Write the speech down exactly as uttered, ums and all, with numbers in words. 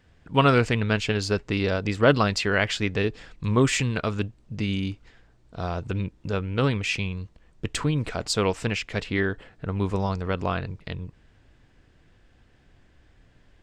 One other thing to mention is that the uh, these red lines here are actually the motion of the the uh, the the milling machine between cuts. So it'll finish cut here and it'll move along the red line and, and